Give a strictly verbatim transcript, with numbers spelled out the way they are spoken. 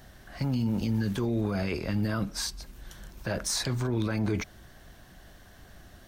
hanging in the doorway announced that several language